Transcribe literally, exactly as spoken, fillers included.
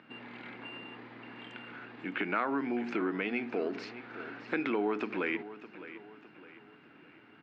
You can now remove the remaining bolts and lower the blade.